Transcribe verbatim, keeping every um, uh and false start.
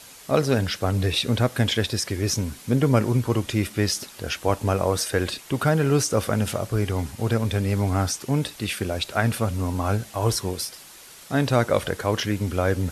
Also entspann dich und hab kein schlechtes Gewissen, wenn du mal unproduktiv bist, der Sport mal ausfällt, du keine Lust auf eine Verabredung oder Unternehmung hast und dich vielleicht einfach nur mal ausruhst. Einen Tag auf der Couch liegen bleiben